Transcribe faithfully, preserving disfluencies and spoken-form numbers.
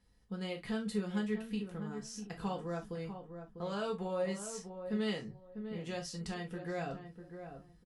When they had come to a hundred feet from us, I called roughly, "Hello, boys. Come in. You're just in time for grub."